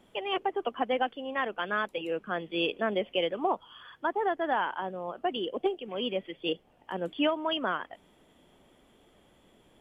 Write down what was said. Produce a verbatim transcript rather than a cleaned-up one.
やっぱりちょっと風が気になるかなっていう感じなんですけれども、まあ、ただただ、あの、やっぱりお天気もいいですし、あの、気温も今、